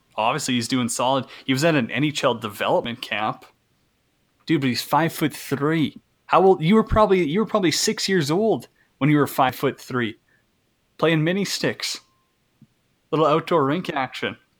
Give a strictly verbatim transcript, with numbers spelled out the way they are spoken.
obviously he's doing solid. He was at an N H L development camp. Dude, but he's five foot three. How old? You were probably you were probably six years old when you were five foot three, playing mini sticks, little outdoor rink action.